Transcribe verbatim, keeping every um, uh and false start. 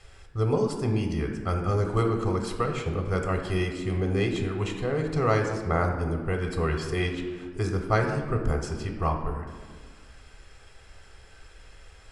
The most immediate and unequivocal expression of that archaic human nature which characterizes man in the predatory stage is the fighting propensity proper.